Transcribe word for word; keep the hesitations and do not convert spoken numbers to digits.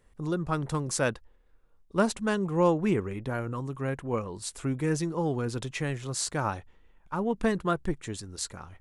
and Limpang Tung said, "Lest men grow weary down on the great worlds through gazing always at a changeless sky, I will paint my pictures in the sky.